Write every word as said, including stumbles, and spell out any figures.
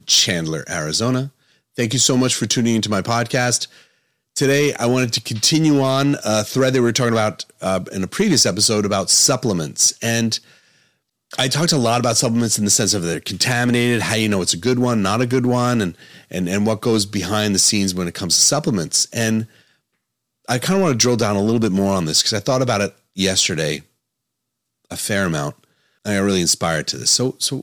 Chandler, Arizona. Thank you so much for tuning into my podcast. Today, I wanted to continue on a thread that we were talking about uh, in a previous episode about supplements. And I talked a lot about supplements in the sense of they're contaminated, how you know it's a good one, not a good one, and and and what goes behind the scenes when it comes to supplements. And I kind of want to drill down a little bit more on this because I thought about it yesterday a fair amount. I got really inspired to this. So, so